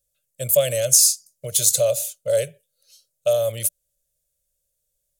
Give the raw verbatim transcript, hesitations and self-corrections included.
in finance, which is tough, right? Um, you